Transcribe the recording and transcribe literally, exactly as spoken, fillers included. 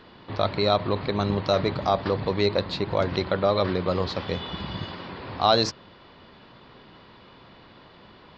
ताकि आप लोग के मन मुताबिक आप लोग को भी एक अच्छी क्वालिटी का डॉग अवेलेबल हो सके। आज इस